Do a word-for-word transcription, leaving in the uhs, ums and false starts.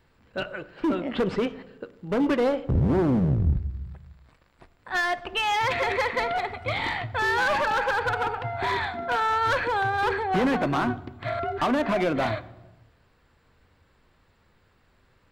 ಕ್ಷಮಿಸಿ, ಬಂದ್ಬಿಡೆ. ಏನಾಯ್ತಮ್ಮ? ಅವನ್ಯಾಕೆ ಹಾಗೆ ಹೇಳ್ದ?